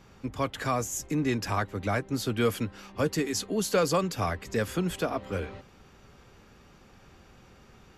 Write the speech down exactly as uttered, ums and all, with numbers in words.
Podcasts in den Tag begleiten zu dürfen. Heute ist Ostersonntag, der fünfte April.